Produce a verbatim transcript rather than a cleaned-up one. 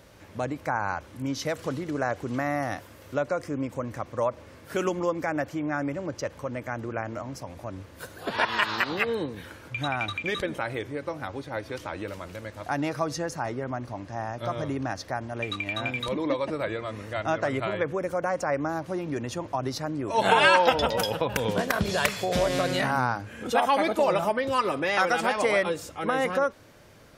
บอดี้การ์ดมีเชฟคนที่ดูแลคุณแม่แล้วก็คือมีคนขับรถคือรวมๆกันนะทีมงานมีทั้งหมดเจ็ดคนในการดูแลน้องสองคนนี่เป็นสาเหตุที่จะต้องหาผู้ชายเชื้อสายเยอรมันได้ไหมครับอันนี้เขาเชื้อสายเยอรมันของแท้ก็พอดีแมทช์กันอะไรอย่างเงี้ยเพราะลูกเราก็เชื้อสายเยอรมันเหมือนกันแต่อย่าเพิ่งไปพูดให้เขาได้ใจมากเพราะยังอยู่ในช่วงออดิชั่นอยู่แม่นามีหลายคนตอนนี้แล้วเขาไม่โกรธแล้วเขาไม่งอนหรอแม่ก็ชัดเจนไม่ก็